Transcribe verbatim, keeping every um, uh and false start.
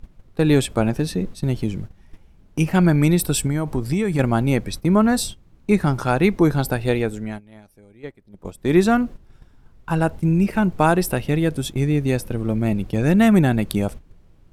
Τελείωσε η παρένθεση, συνεχίζουμε. Είχαμε μείνει στο σημείο που δύο Γερμανοί επιστήμονες είχαν χαρεί που είχαν στα χέρια τους μια νέα θεωρία και την υποστήριζαν, αλλά την είχαν πάρει στα χέρια τους ήδη διαστρεβλωμένη και δεν έμειναν εκεί.